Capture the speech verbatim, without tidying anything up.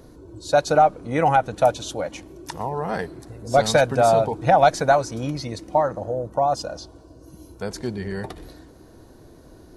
Sets it up. You don't have to touch a switch. All right. Lex Sounds said, pretty uh, simple. Yeah, Lex said that was the easiest part of the whole process. That's good to hear.